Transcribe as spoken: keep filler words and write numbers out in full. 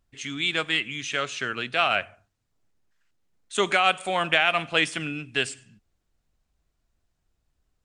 you eat of it, you shall surely die. So God formed Adam, placed him in this